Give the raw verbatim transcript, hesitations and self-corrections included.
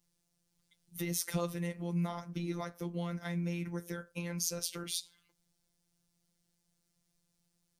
This covenant will not be like the one I made with their ancestors,